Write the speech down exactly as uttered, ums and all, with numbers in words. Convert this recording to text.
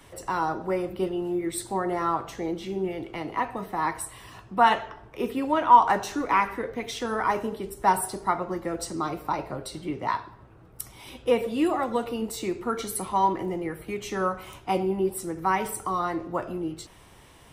uh, way of getting you your Score Now, TransUnion, and Equifax. But if you want all, a true accurate picture, I think it's best to probably go to MyFICO to do that. If you are looking to purchase a home in the near future and you need some advice on what you need to